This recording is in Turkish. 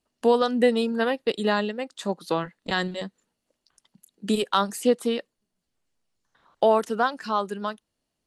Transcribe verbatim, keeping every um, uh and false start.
Bu alanı deneyimlemek ve ilerlemek çok zor. Yani bir anksiyeteyi ortadan kaldırmak